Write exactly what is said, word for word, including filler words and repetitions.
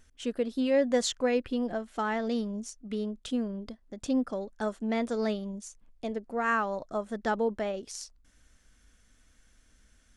She could hear the scraping of violins being tuned, the tinkle of mandolins, and the growl of the double bass.